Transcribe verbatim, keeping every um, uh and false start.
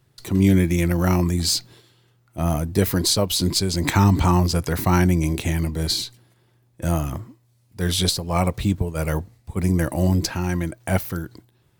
community and around these uh, different substances and compounds that they're finding in cannabis. Uh, there's just a lot of people that are putting their own time and effort